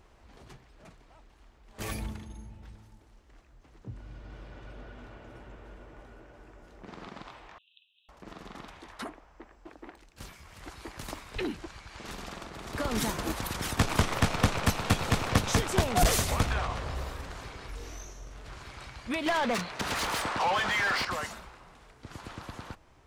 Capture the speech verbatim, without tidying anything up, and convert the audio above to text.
Reloading. Calling the airstrike.